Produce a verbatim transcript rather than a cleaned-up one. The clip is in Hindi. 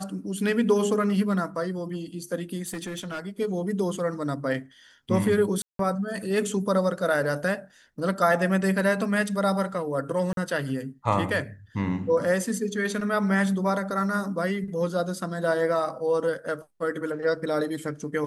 उसने भी दो सौ रन ही बना पाई, वो भी इस तरीके की सिचुएशन आ गई कि वो भी दो सौ रन बना पाए। तो फिर हम्म। उसके बाद में एक सुपर ओवर कराया जाता है। मतलब कायदे में देखा जाए तो मैच बराबर का हुआ, ड्रॉ होना चाहिए, हाँ। ठीक है। तो हम्म। ऐसी सिचुएशन में अब मैच दोबारा कराना भाई बहुत ज्यादा समय जाएगा और एफर्ट भी लगेगा, खिलाड़ी भी थक चुके